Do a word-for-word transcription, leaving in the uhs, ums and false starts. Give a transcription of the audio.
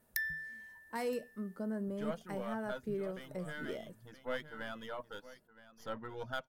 I'm gonna admit Joshua I had a period of F P S. His weight around the office, so we will have